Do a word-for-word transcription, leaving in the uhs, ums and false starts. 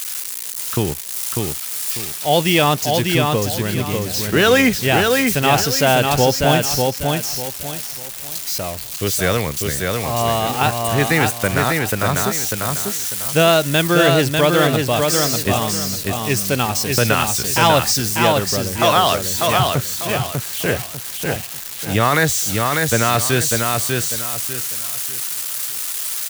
Cool. Cool. Cool. All the Antetokounmpos were in the game. Really? Yeah. Really? Thanasis had twelve points. twelve points. So. Who's the other one? Who's the other one? Uh, his name is Thanasis. Thanasis. The member, his brother on his brother on the bum is Thanasis. Thanasis. Alex is the other brother. Oh, Alex. Oh, Alex. Yeah. Sure. Sure. Giannis. Giannis. Thanasis. Thanasis. Thanasis.